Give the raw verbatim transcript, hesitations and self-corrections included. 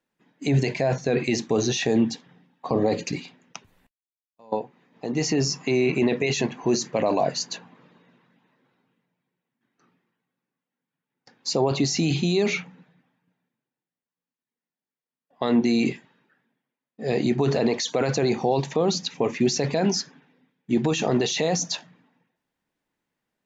if the catheter is positioned correctly. So, and this is a, in a patient who is paralyzed. So what you see here on the, uh, you put an expiratory hold first for a few seconds, you push on the chest,